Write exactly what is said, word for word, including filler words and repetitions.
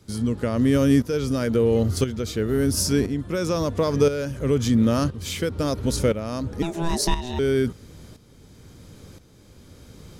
z wnukami, oni też znajdą coś dla siebie, więc impreza naprawdę rodzinna, świetna atmosfera.